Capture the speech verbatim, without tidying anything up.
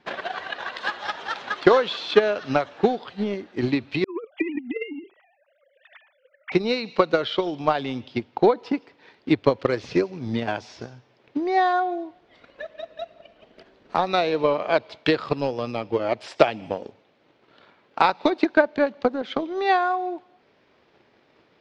Теща на кухне лепила пельмени. К ней подошел маленький котик и попросил мяса. Мяу. Она его отпихнула ногой, отстань, мол. А котик опять подошел, мяу.